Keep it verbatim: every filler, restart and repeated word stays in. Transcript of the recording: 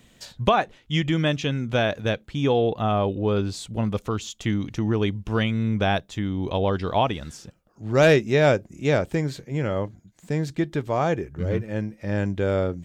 But you do mention that that Peele uh, was one of the first to to really bring that to a larger audience. Right. Yeah. Yeah. Things, you know, things get divided, right? Mm-hmm. And and uh,